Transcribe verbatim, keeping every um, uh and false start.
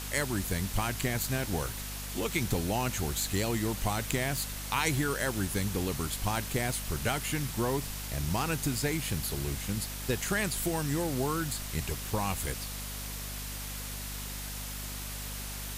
Everything Podcast Network. Looking to launch or scale your podcast? I Hear Everything delivers podcast production, growth, and monetization solutions that transform your words into profit.